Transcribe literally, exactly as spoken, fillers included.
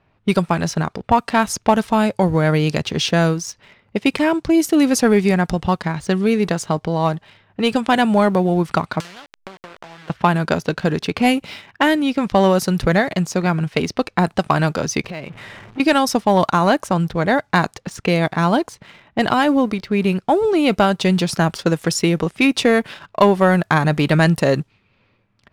You can find us on Apple Podcasts, Spotify, or wherever you get your shows. If you can, please do leave us a review on Apple Podcasts. It really does help a lot. And you can find out more about what we've got coming up on the final ghost dot co dot U K. And you can follow us on Twitter, Instagram, and Facebook at The Final Ghost U K. You can also follow Alex on Twitter at ScareAlex. And I will be tweeting only about ginger snaps for the foreseeable future over on Anna Be Demented.